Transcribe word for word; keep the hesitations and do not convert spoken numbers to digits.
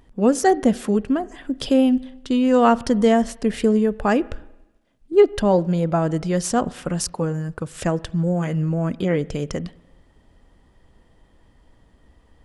Was that the footman who came to you after death to fill your pipe? You told me about it yourself. Raskolnikov felt more and more irritated.